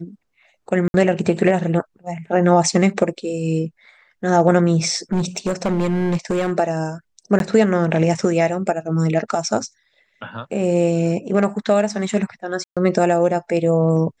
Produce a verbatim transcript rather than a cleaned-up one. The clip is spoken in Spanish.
con el mundo de la arquitectura y las, reno- las renovaciones porque, nada, bueno, mis, mis tíos también estudian para, bueno, estudian, no, en realidad estudiaron para remodelar casas. Ajá. Eh, y bueno, justo ahora son ellos los que están haciéndome toda la obra, pero